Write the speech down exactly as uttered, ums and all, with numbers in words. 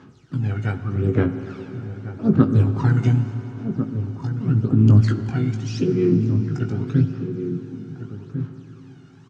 And there we go, there we go. Open up the little Chrome again. Open up the little Chrome again. I've got a nice little page to show you. Okay.